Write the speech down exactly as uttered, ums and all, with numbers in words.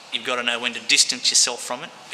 You've got to know when to distance yourself from it.